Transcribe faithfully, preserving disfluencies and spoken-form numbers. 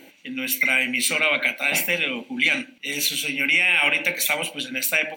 en nuestra emisora Bacatá Estéreo, Julián. Eh, su señoría, ahorita que estamos pues en esta época